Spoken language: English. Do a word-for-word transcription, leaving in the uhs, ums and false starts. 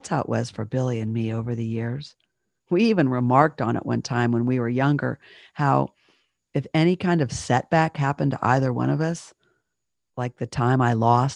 how it was for Billy and me over the years. We even remarked on it one time when we were younger, how if any kind of setback happened to either one of us, like the time I lost